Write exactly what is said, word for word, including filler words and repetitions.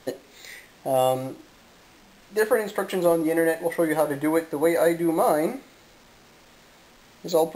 Um, different instructions on the internet will show you how to do it. The way I do mine is I'll